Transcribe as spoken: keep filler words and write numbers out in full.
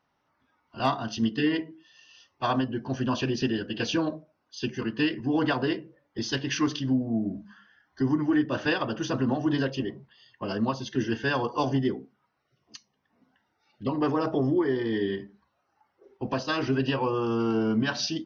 Voilà, intimité, paramètres de confidentialité des applications, sécurité, vous regardez, et s'il y a quelque chose qui vous, que vous ne voulez pas faire, bah, tout simplement vous désactivez. Voilà, et moi c'est ce que je vais faire hors vidéo. Donc bah, voilà pour vous, et au passage je vais dire euh, merci